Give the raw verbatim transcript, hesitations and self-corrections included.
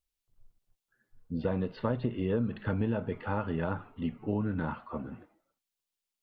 Seine zweite Ehe mit Camilla Beccaria blieb ohne Nachkommen.